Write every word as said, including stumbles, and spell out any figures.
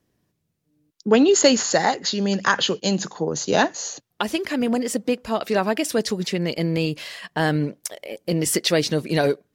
When you say sex, you mean actual intercourse, yes? I think, I mean, when it's a big part of your life, I guess we're talking to you in the in the um, in the situation of, you know,